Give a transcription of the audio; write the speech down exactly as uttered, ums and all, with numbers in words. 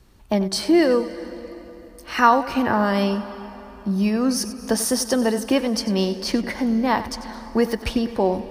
And two, how can I use the system that is given to me to connect with the people